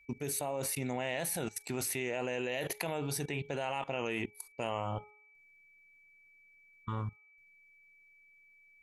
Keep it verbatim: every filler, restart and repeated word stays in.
o pessoal, assim, não é essas que você, ela é elétrica, mas você tem que pedalar para ela ir. Pra... Ah.